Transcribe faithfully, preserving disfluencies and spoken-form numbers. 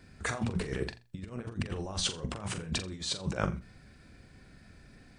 complicated. You don't ever get a loss or a profit until you sell them.